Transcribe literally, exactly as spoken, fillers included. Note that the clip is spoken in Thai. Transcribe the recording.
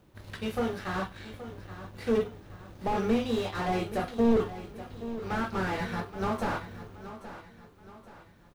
พี่เฟิร์นคะคือบอลไม่มีอะไรจะพูดมากมายนะคะนอกจาก